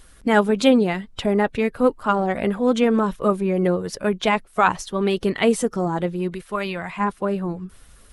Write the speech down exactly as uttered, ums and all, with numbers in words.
Now, Virginia, turn up your coat collar and hold your muff over your nose, or Jack Frost will make an icicle out of you before you are halfway home.